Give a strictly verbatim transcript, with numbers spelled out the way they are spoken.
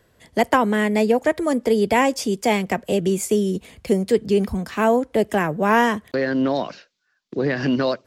และต่อมานายกรัฐมนตรีได้ชี้แจงกับ เอ บี ซี ถึงจุดยืนของเขาโดยกล่าวว่า We are not We are not